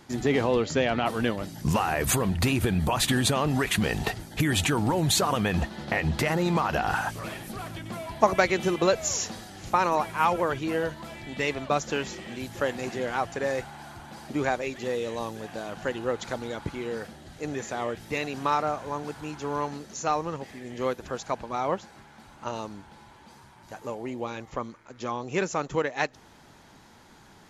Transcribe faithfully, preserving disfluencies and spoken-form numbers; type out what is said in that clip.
ticket holders say I'm not renewing. Live from Dave and Buster's on Richmond, here's Jerome Solomon and Danny Mata. Welcome back into the Blitz. Final hour here from Dave and Buster's. Indeed, Fred and A J are out today. We do have A J along with uh, Freddie Roach coming up here in this hour. Danny Mata along with me, Jerome Solomon. Hope you enjoyed the first couple of hours. Um, that little rewind from Jong. Hit us on Twitter at